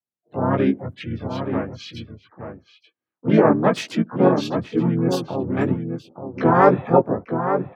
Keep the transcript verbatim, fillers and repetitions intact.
body of Jesus Christ. Jesus Christ. We are much too close to doing this already. God help us. God